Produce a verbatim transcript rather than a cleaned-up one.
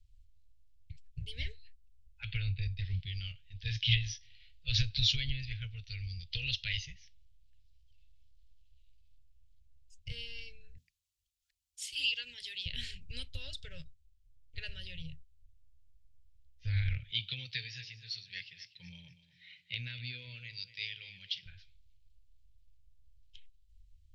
Dime. Ah, perdón, te interrumpí, ¿no? Entonces quieres, o sea, tu sueño es viajar por todo el mundo, todos los países. Eh, sí, gran mayoría. No todos, pero gran mayoría. Claro. ¿Y cómo te ves haciendo esos viajes? ¿Como en avión, en hotel o mochilazo?